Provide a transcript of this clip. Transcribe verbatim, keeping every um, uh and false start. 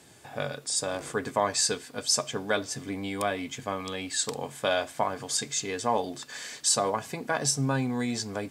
hertz uh, for a device of, of such a relatively new age, of only sort of uh, five or six years old. So I think that is the main reason they